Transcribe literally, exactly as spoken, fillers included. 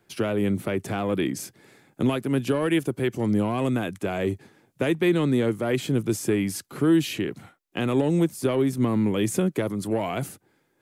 Australian fatalities. And like the majority of the people on the island that day, they'd been on the Ovation of the Seas cruise ship. And along with Zoe's mum, Lisa, Gavin's wife,